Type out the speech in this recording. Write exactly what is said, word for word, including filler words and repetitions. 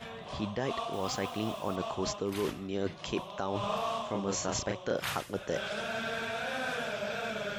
He died while cycling on a coastal road near Cape Town from a suspected heart attack.